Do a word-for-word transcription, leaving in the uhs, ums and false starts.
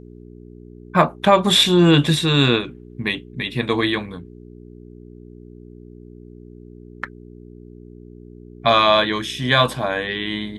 它它不是就是每每天都会用的。呃，有需要才